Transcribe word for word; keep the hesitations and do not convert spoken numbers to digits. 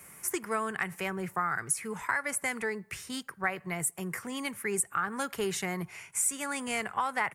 mostly grown on family farms who harvest them during peak ripeness and clean and freeze on location, sealing in all that